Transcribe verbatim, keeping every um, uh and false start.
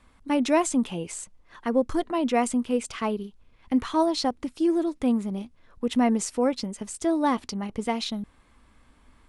My dressing case. I will put my dressing case tidy, and polish up the few little things in it which my misfortunes have still left in my possession.